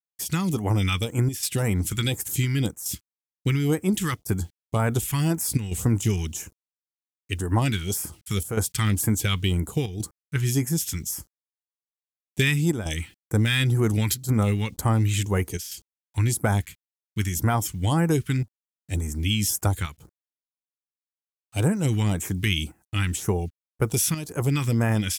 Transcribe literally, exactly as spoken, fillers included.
snarled at one another in this strain for the next few minutes, when we were interrupted by a defiant snore from George. It reminded us, for the first time since our being called, of his existence. There he lay, the man who had wanted to know what time he should wake us, on his back, with his mouth wide open and his knees stuck up. I don't know why it should be, I am sure, but the sight of another man asleep